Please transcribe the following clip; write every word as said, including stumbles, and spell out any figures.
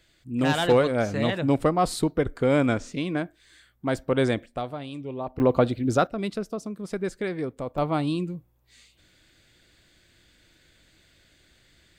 Não, Caralho, foi, é, não, não foi uma super cana, assim, né? Mas, por exemplo, tava indo lá pro local de crime, exatamente a situação que você descreveu, tal, tava indo...